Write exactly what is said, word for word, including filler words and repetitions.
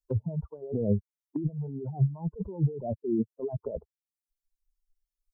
the tent where it is. Even when you have multiple vertices selected.